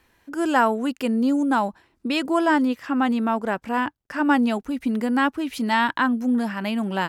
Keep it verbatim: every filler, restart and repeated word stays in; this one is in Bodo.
गोलाव विकेन्डनि उनाव बे गलानि खामानि मावग्राफ्रा खामानियाव फैफिनगोन ना फैफिना आं बुंनो हानाय नंला।